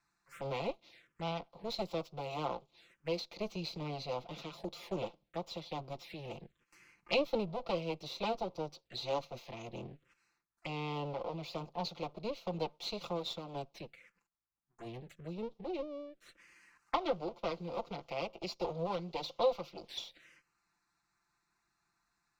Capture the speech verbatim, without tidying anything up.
voor mij. Maar hoe zit dat bij jou? Wees kritisch naar jezelf en ga goed voelen. Wat zegt jouw gut feeling? Een van die boeken heet De Sleutel tot Zelfbevrijding. En daaronder staat een encyclopedie van de psychosomatiek. Boeiend, boeiend, boeiend. Ander boek waar ik nu ook naar kijk is De Hoorn des Overvloeds.